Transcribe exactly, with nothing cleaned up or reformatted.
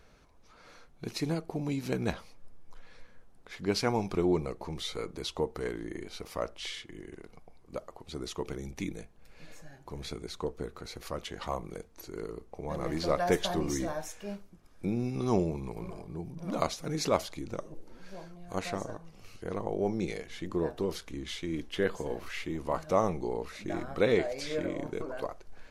Le ținea cum îi venea. Și găseam împreună cum să descoperi, să faci, da, cum să descoperi în tine. Exact. Cum să descoperi că se face Hamlet, cum analiza textul lui. Nu, nu, nu, nu. Da, Stanislavski, da. Așa, erau o mie, și Grotowski, și Cehov, și Vahtangov, și Brecht, și de toate.